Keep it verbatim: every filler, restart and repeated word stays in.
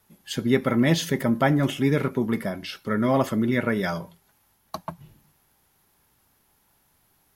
S'havia permès fer campanya als líders republicans, però no a la família reial.